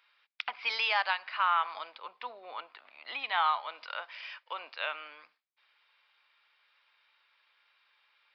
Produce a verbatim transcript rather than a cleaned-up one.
als die Lea dann kam und, und du und Lina und, äh, und, ähm,